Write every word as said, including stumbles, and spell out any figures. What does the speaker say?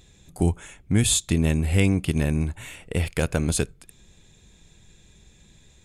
mystinen, henkinen, ehkä tämmöiset